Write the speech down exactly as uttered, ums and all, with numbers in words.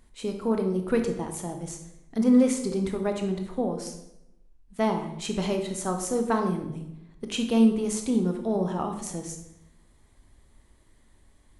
She accordingly quitted that service, and enlisted into a regiment of horse. There she behaved herself so valiantly that she gained the esteem of all her officers.